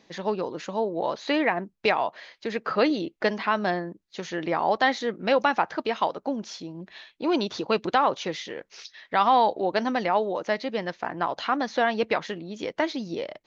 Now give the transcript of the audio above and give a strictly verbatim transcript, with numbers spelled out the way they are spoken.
时候，有的时候我虽然表就是可以跟他们就是聊，但是没有办法特别好的共情，因为你体会不到，确实。然后我跟他们聊我在这边的烦恼，他们虽然也表示理解，但是也